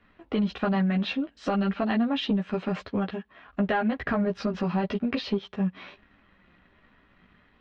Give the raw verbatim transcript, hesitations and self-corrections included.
die nicht von einem Menschen, sondern von einer Maschine verfasst wurde. Und damit kommen wir zu unserer heutigen Geschichte.